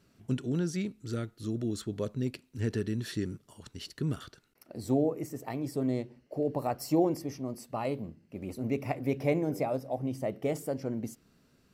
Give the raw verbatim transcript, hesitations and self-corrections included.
Und ohne sie, sagt Sobo Swobodnik, hätte er den Film auch nicht gemacht. So ist es eigentlich so eine Kooperation zwischen uns beiden gewesen. Und wir, wir kennen uns ja auch nicht seit gestern schon ein bisschen.